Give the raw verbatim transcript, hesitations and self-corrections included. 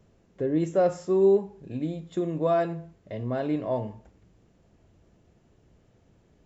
Teresa Hsu Lee Choon Guan and Mylene Ong